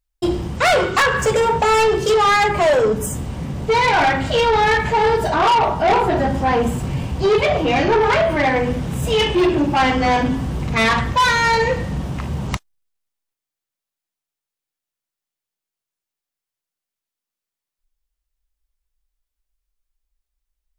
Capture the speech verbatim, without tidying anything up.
How to go find Q R codes? There are Q R codes all over the place, even here in the library. See if you can find them. Have fun!